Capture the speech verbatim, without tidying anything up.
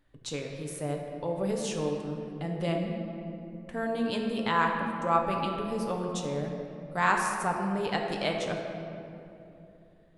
"Chair," he said over his shoulder, and then, turning in the act of dropping into his own chair, grasped suddenly at the edge of